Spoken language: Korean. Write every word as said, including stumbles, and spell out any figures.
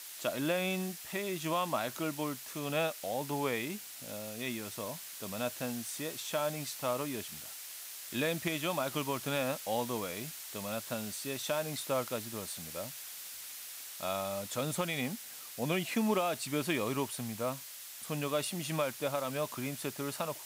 자, 엘레인 페이지와 마이클 볼튼의 All the Way에 이어서 The Manhattans의 Shining Star로 이어집니다. 엘레인 페이지와 마이클 볼튼의 All the Way, The Manhattans의 Shining Star까지 들었습니다. 아, 전선희님, 오늘 휴무라 집에서 여유롭습니다. 손녀가 심심할 때 하라며 그림 세트를 사놓고